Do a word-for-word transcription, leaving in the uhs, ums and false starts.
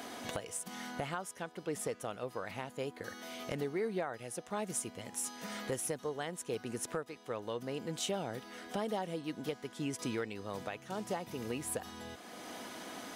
place. The house comfortably sits on over a half acre, and the rear yard has a privacy fence. The simple landscaping is perfect for a low-maintenance yard. Find out how you can get the keys to your new home by contacting Lisa.